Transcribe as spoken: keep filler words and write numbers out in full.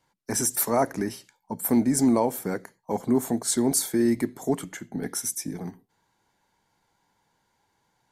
Es ist fraglich, ob von diesem Laufwerk auch nur funktionsfähige Prototypen existieren.